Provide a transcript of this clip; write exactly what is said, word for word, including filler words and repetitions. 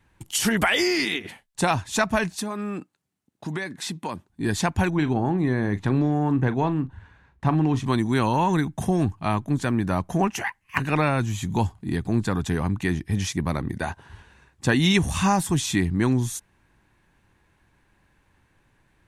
출발! 자, 샵 팔천구백십 번. 예, 샵 팔구일공. 예, 장문 백 원, 단문 오십 원이고요. 그리고 콩, 아, 공짜입니다. 콩을 쫙 깔아주시고, 예, 공짜로 저희와 함께 해주시기 바랍니다. 자, 이화소 씨, 명수